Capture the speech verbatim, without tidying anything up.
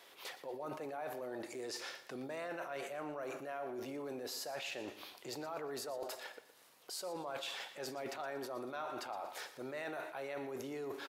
But one thing I've learned is the man I am right now with you in this session is not a result so much as my times on the mountaintop. The man I am with you